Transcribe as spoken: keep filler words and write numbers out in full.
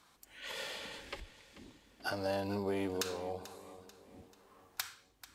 And then we will